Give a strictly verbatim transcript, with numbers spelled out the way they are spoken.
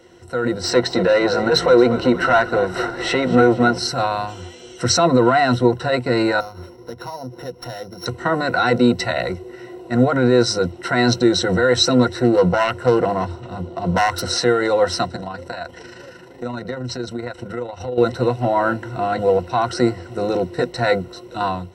thirty to sixty days, and this way we can keep track of sheep movements. Uh, for some of the rams, we'll take a, uh, they call them pit tag. It's a permanent I D tag. And what it is, a transducer, very similar to a barcode on a, a, a box of cereal or something like that. The only difference is we have to drill a hole into the horn. Uh, we'll epoxy the little pit tag uh,